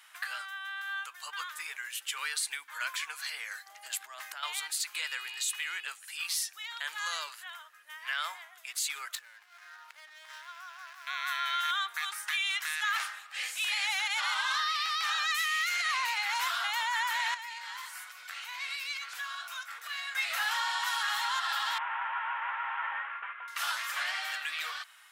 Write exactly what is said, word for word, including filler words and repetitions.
The Public Theatre's joyous new production of Hair has brought thousands together in the spirit of peace and love. Now, it's your turn. The New York